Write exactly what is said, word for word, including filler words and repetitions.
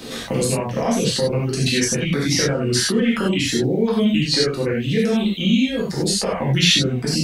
разнообразно, что будет интересно и профессиональным историкам, и филологам, и литературоведам, и просто обычным посетителям.